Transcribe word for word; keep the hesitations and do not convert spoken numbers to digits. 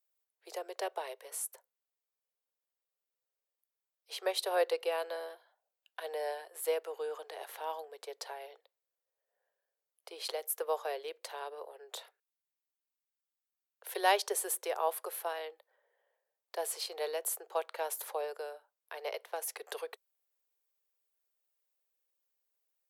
wieder mit dabei bist. Ich möchte heute gerne eine sehr berührende Erfahrung mit dir teilen, die ich letzte Woche erlebt habe, und vielleicht ist es dir aufgefallen, dass ich in der letzten Podcast-Folge eine etwas gedrückte